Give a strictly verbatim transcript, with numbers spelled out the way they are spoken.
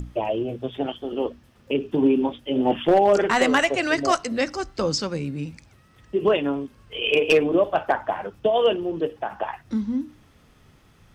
Y ahí entonces nosotros estuvimos en Oporto. Además de que no es, co- no es costoso, baby. Bueno, eh, Europa está caro, todo el mundo está caro. Uh-huh.